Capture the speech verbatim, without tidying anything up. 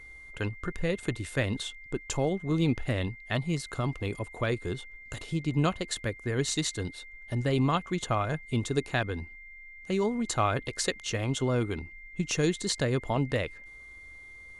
prepared for defence, but told William Penn and his company of Quakers that he did not expect their assistance, and they might retire into the cabin. They all retired except James Logan, who chose to stay upon deck.